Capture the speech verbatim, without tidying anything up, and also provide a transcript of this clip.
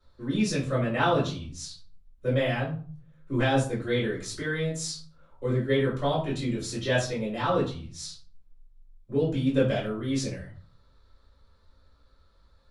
reason from analogies, the man who has the greater experience or the greater promptitude of suggesting analogies will be the better reasoner.